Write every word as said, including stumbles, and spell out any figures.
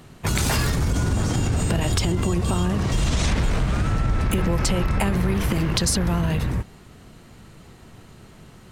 But at ten point five, it will take everything to survive.